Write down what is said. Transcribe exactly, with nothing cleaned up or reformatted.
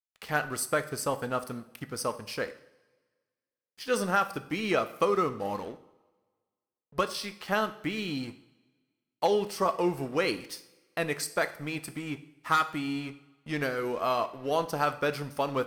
can't respect herself enough to keep herself in shape. She doesn't have to be a photo model, but she can't be ultra overweight and expect me to be happy, you know, uh, want to have bedroom fun with